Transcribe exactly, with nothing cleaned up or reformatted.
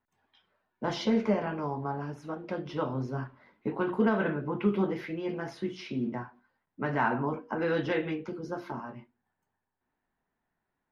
La scelta era anomala, svantaggiosa, e qualcuno avrebbe potuto definirla suicida, ma Dalmor aveva già in mente cosa fare.